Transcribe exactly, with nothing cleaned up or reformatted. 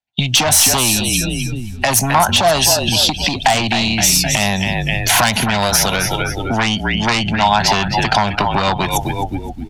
you just see, as much as you hit the eighties and Frank Miller sort of re- reignited the comic book world with